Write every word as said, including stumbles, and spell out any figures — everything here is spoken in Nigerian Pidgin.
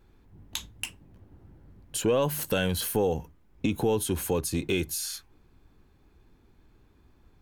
twelve times four equal to forty-eight.